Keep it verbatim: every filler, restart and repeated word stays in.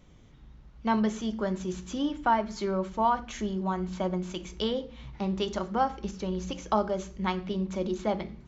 number sequence is T five zero four three one seven six A and date of birth is twenty six August nineteen thirty seven